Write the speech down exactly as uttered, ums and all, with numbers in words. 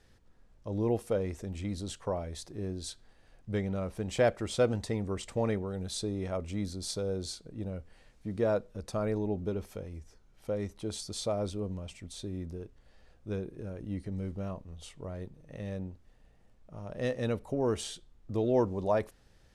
A little faith in Jesus Christ is big enough. In chapter seventeen, verse twenty, we're going to see how Jesus says, you know, if you've got a tiny little bit of faith, faith just the size of a mustard seed, that that uh, you can move mountains, right? And, uh, and and of course, the Lord would like